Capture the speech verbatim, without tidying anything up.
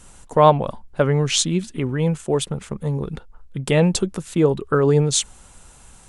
Cromwell, having received a reinforcement from England, again took the field early in the spring.